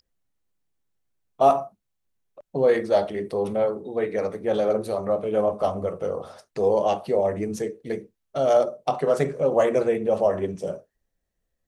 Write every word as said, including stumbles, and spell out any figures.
हाँ, वही exactly exactly. तो मैं वही कह रहा था कि अलग अलग जॉनरा पे जब आप काम करते हो तो आपकी ऑडियंस एक लाइक आपके पास एक वाइडर रेंज ऑफ ऑडियंस है।